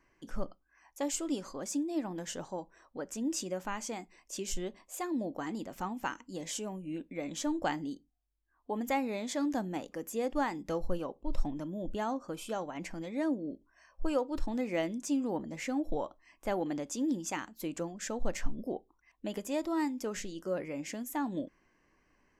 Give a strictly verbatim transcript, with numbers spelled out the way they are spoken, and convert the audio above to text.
课。在梳理核心内容的时候，我惊奇地发现，其实项目管理的方法也适用于人生管理。我们在人生的每个阶段都会有不同的目标和需要完成的任务，会有不同的人进入我们的生活，在我们的经营下最终收获成果。每个阶段就是一个人生项目。